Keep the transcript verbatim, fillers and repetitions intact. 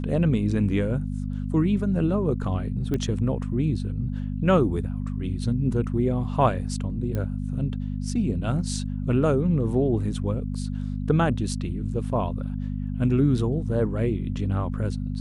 enemies in the earth, for even the lower kinds which have not reason know without reason that we are highest on the earth, and see in us, alone of all his works, the majesty of the Father, and lose all their rage in our presence.